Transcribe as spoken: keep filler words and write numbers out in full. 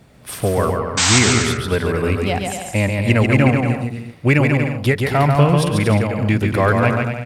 for years, literally. Yes. And, you know, we don't, we don't get compost, we don't do the garden like